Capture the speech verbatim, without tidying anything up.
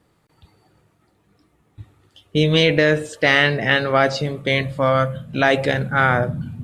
He made us stand and watch him paint for like an hour.